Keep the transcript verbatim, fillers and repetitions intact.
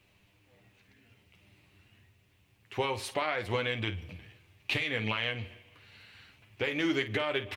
Twelve spies went into Canaan land. They knew that God had